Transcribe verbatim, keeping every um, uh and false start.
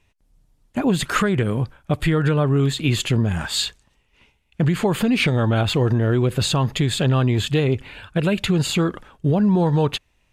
That was the credo of Pierre de la Rue's Easter Mass. And before finishing our Mass Ordinary with the Sanctus and Agnus Dei, I'd like to insert one more motet